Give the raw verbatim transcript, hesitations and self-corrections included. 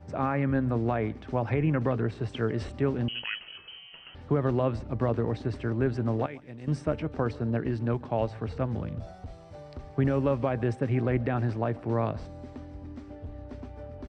I am in the light, while hating a brother or sister is still in. Whoever loves a brother or sister lives in the light, and in such a person there is no cause for stumbling. We know love by this, that he laid down his life for us.